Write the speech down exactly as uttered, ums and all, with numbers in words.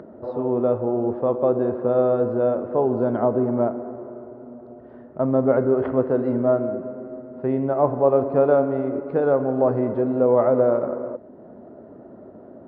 ورسوله فقد فاز فوزا عظيما. أما بعد، إخوة الإيمان، فإن أفضل الكلام كلام الله جل وعلا،